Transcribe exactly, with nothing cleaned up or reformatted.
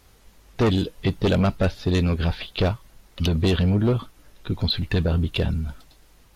Telle était la Mappa Selenographica de Beyer et Müller que consultait Barbicane.